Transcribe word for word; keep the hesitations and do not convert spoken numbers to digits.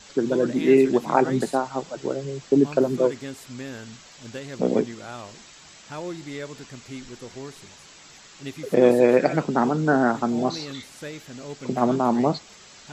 في البلد دي ايه والعالم بتاعها والوان كل الكلام ده. احنا كنا عملنا عن مصر كنا عملنا عن مصر